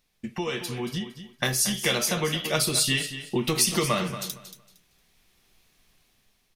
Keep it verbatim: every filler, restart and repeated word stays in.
du poète maudit, ainsi qu'à la symbolique associée aux toxicomanes.